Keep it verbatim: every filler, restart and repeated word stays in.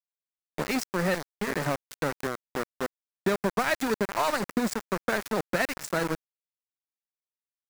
These are headed here to help start your sports. They'll provide you with an all-inclusive professional betting site with